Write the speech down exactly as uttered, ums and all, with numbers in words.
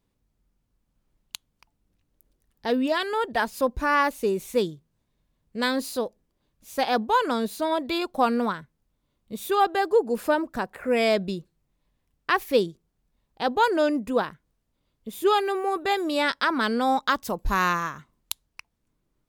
Awia no da so paa seesei. Nanso, sɛ ɛbɔ nnɔnson de kɔ no a, nsuo bɛgugu fam kakraa bi. Afei, ɛbɔ nnɔndu a, nsuo no mu bɛmia ama no atɔ paa.